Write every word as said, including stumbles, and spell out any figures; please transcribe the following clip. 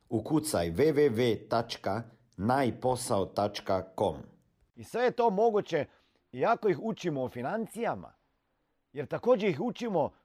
Ukucaj w w w tačka najposao tačka com. I sve je to moguće iako ih učimo o financijama. Jer također ih učimo